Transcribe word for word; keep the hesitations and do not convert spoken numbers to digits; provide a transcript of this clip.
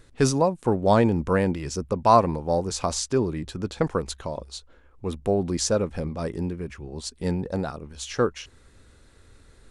His love for wine and brandy is at the bottom of all this hostility to the temperance cause, was boldly said of him by individuals in and out of his church.